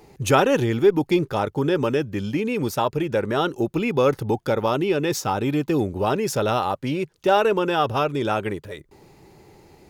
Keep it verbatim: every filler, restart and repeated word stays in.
જ્યારે railway booking કારકુને મને દિલ્હીની મુસાફરી દરમિયાન ઉપલી બર્થ બુક કરવાની અને સારી રીતે ઊંઘવાની સલાહ આપી ત્યારે મને આભારની લાગણી થઈ.